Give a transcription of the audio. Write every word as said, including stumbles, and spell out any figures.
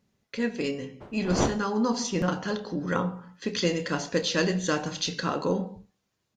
Kevin ilu sena u nofs jingħata l-kura fi klinika speċjalizzata f'Chicago.